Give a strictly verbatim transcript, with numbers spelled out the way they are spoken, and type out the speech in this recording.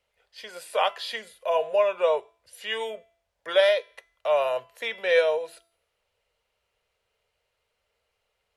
She's a sock. She's um, one of the few black um, females